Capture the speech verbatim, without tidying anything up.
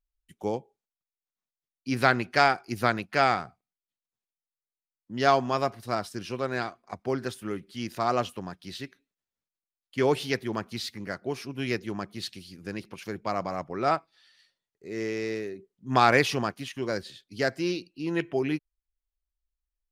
ιδανικά, ιδανικά μια ομάδα που θα στηριζόταν απόλυτα στη λογική θα άλλαζε το Μακίσικ και όχι γιατί ο Μακίσικ είναι κακός, ούτε γιατί ο Μακίσικ δεν έχει προσφέρει πάρα, πάρα πολλά. Ε, μ' αρέσει ο Μακίσικ και ο καθεξής. Γιατί είναι πολύ